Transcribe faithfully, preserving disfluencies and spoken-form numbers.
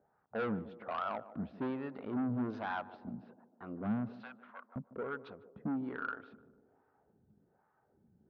Harry's trial proceeded in his absence and lasted for upwards of two years.